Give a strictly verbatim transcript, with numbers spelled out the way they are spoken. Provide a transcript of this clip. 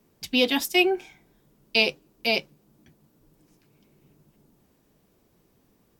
to be adjusting. It it